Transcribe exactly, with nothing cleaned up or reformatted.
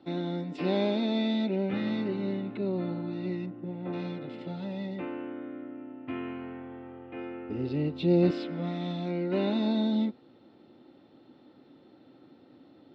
I'm tired of letting go without a fight. Is it just my luck?